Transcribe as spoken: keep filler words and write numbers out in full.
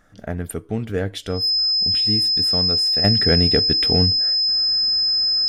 Einen Verbundwerkstoff umschließt besonders feinkörniger Beton.